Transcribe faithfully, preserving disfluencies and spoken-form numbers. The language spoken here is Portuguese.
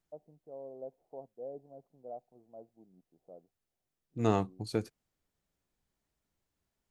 assim, que é o Left four Dead, mas com gráficos mais bonitos, sabe? Não, E com certeza.